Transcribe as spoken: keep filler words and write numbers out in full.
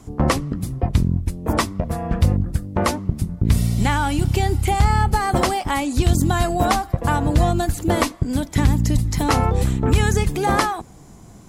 Now you can tell by the way I use my work, I'm a woman's man, no time to talk. Music loud.